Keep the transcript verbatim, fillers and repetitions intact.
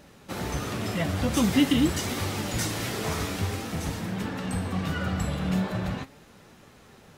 Nè, cho tùng tí tí.